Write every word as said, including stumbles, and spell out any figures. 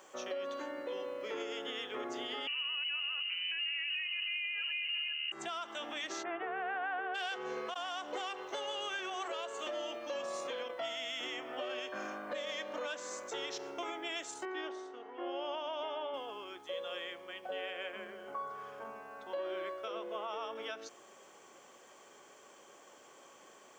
Чит дубині людей. Тята вишня, а такую разлуку с любимой ты простишь вместе с родиной мне. Только вам я